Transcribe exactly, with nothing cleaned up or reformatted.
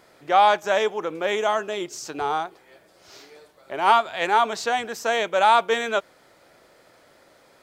God's able to meet our needs tonight. And, I, and I'm ashamed to say it, but I've been in a